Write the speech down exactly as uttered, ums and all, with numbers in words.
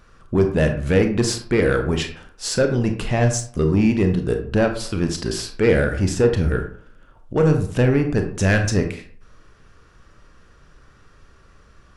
with that vague despair which suddenly cast the lead into the depths of its despair, he said to her, "What a very pedantic